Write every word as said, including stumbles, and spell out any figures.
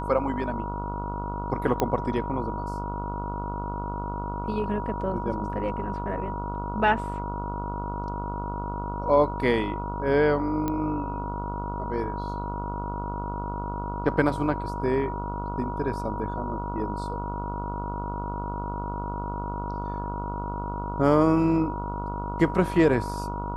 fuera muy bien a mí, porque lo compartiría con los demás. Y yo creo que a todos nos gustaría que nos fuera bien. Vas. Ok. Eh, a ver. Que apenas una que esté, esté interesante, déjame pienso. Um, ¿Qué prefieres?